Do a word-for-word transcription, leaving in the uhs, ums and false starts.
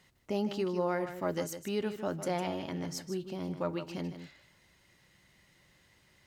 Thank you, Lord, for this beautiful day and this weekend where we can